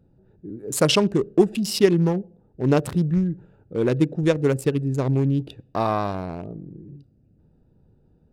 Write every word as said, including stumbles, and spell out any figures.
Heu, sachant qu'officiellement, on attribue, heu, la découverte de la série des harmoniques à, mmh